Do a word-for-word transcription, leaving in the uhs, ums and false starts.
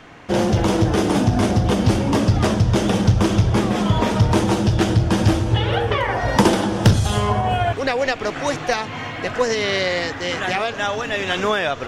Una buena propuesta después de, de, una, de haber... Una buena y una nueva propuesta.